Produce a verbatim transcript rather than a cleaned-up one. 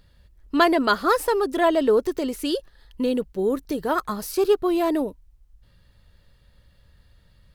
మన మహాసముద్రాల లోతు తెలిసి నేను పూర్తిగా ఆశ్చర్యపోయాను!